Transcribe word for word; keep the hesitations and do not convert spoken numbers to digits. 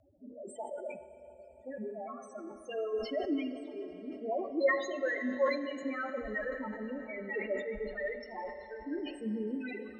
Exactly. Really awesome. So good news. Well, we actually were importing these now from another company, and because we retired tech. Mm-hmm.